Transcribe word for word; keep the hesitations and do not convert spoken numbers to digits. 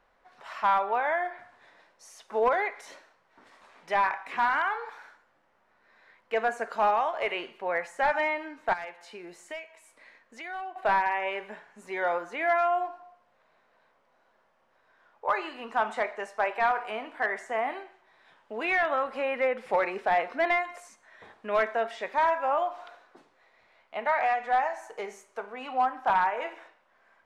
power sport dot com. Give us a call at eight four seven, five two six, zero five zero zero. Or you can come check this bike out in person. We are located forty-five minutes north of Chicago, and our address is three one five